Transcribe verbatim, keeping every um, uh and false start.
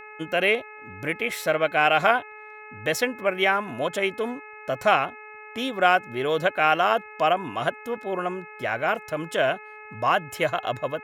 अनन्तरे ब्रिटिश्सर्वकारः बेसन्ट्वर्यां मोचयितुं तथा तीव्रात् विरोधकालात् परं महत्त्वपूर्णं त्यागार्थं च बाध्यः अभवत्।